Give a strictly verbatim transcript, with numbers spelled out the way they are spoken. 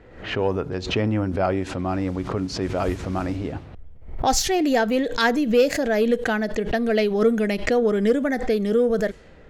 sure that there's genuine value for money, and we couldn't see value for money here. ஆஸ்திரேலியாவில் அதிவேக ரயிலுக்கான திட்டங்களை ஒருங்கிணைக்க ஒரு நிறுவனத்தை நிறுவுவதற்கு